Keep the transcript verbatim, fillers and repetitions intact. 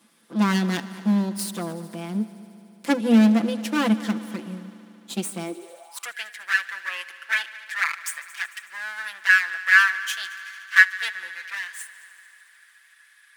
Lie on that cold stone, Ben. Come here and let me try to comfort you, she said, stooping to wipe away the great drops that kept rolling down the brown cheek half hidden in her dress.